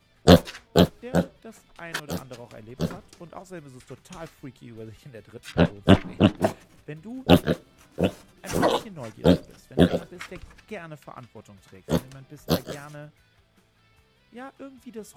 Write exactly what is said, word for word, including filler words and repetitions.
der das eine oder andere auch erlebt hat. Und außerdem ist es total freaky, über sich in der dritten Person zu reden. Wenn du ein bisschen neugierig bist, wenn du jemand bist, der gerne Verantwortung trägt, wenn du jemand bist, der gerne ja irgendwie das